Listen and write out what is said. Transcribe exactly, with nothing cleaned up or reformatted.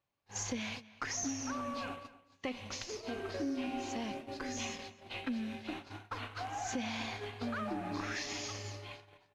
Sex, sex, sex, mm. Sex.